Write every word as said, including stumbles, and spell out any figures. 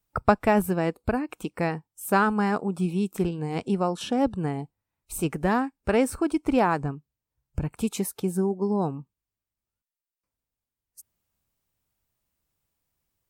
Как показывает практика, самое удивительное и волшебное всегда происходит рядом, практически за углом.